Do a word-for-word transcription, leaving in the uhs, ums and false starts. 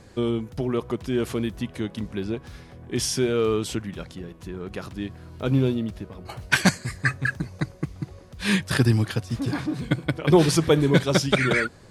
euh, pour leur côté phonétique euh, qui me plaisait. Et c'est euh, celui-là qui a été euh, gardé à l'unanimité, pardon. Très démocratique. Non, mais c'est pas une démocratie.